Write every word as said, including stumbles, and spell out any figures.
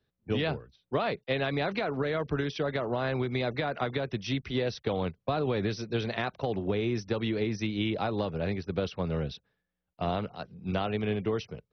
billboards. Yeah, right. And I mean, I've got Ray, our producer. I got Ryan with me. I've got I've got the G P S going. By the way, there's there's an app called Waze, W A Z E. I love it. I think it's the best one there is. Um, not even an endorsement.